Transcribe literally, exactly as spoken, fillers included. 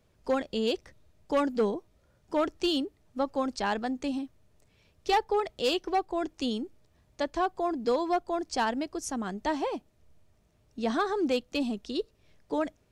कोण एक, कोण दो, कोण तीन व कोण चार बनते हैं। क्या कोण एक व कोण तीन तथा कोण दो व कोण चार में कुछ समानता है? यहाँ हम देखते हैं कि कोण